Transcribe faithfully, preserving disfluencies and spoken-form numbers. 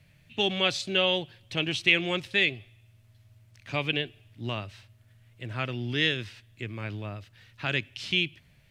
People must know to understand one thing: covenant love, and how to live in my love, how to keep